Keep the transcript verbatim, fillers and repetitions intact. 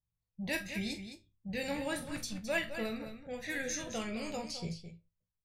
Depuis, de nombreuses boutiques Bolcom ont vu le jour dans le monde entier.